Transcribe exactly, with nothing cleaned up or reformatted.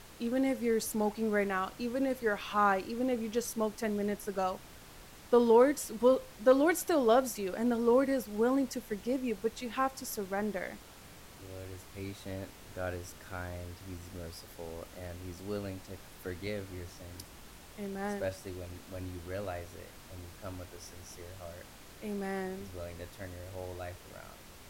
even if you're smoking right now, even if you're high, even if you just smoked ten minutes ago, the Lord's will, the Lord still loves you, and the Lord is willing to forgive you, but you have to surrender. The Lord is patient, God is kind, he's merciful, and he's willing to forgive your sins. Amen. Especially when, when you realize it and you come with a sincere heart. Amen. He's willing to turn your whole life around.